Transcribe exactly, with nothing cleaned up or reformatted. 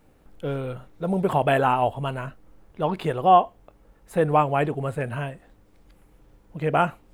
เออแล้วมึงไปขอใบลาออกเข้ามานะแล้วก็เขียนแล้วก็เซ็นวางไว้เดี๋ยวกูมาเซ็นให้โอเคปะ